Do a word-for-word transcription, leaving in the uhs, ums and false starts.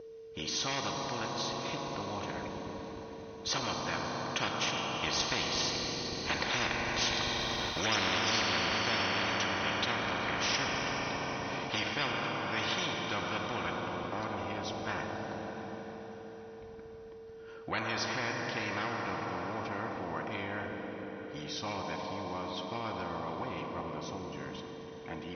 He saw the bullets hit the water. Some of them touched his face and hands. One even fell into the top of his shirt. He felt the heat of the bullet on his back. When his head came out of the water for air, he saw that he was farther away from the soldiers, and he